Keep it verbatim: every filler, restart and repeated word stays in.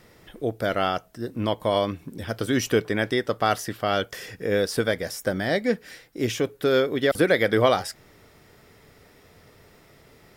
operának a, hát az őstörténetét, a Parsifalt szövegezte meg, és ott ugye az öregedő halász